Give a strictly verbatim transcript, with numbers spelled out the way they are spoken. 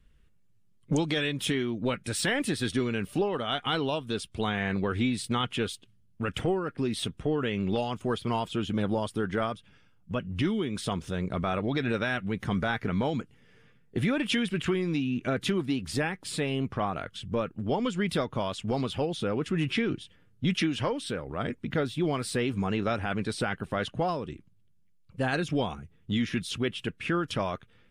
We'll get into what DeSantis is doing in Florida. I, I love this plan where he's not just rhetorically supporting law enforcement officers who may have lost their jobs, but doing something about it. We'll get into that when we come back in a moment. If you had to choose between the uh, two of the exact same products, but one was retail costs, one was wholesale, which would you choose? You choose wholesale, right? Because you want to save money without having to sacrifice quality. That is why you should switch to Pure Talk